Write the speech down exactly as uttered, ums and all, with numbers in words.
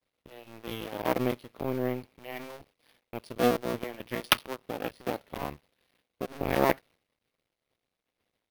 in the uh, How to Make Your Coin Ring manual. That's available again at jasons work dot etsy dot com. But anyway,